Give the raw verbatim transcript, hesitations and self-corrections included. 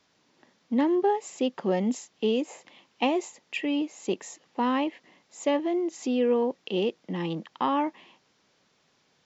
Number Sequence is S three six five seven zero eight nine R